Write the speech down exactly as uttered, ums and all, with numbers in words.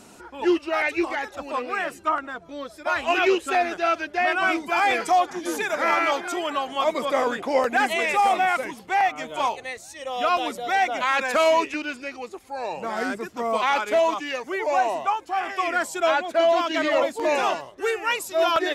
You drive, you got two in the hand. Starting that bullshit. Oh, you said it the other day. Man, I, I ain't told you shit about no two and no motherfucker. I'm gonna start recording. That's what y'all ass was begging for. Y'all was begging. I told you this nigga was a fraud. Nah, he's a fraud. I told you a fraud. We racing. Don't try to throw that shit on. I told you he a fraud. We racing y'all niggas.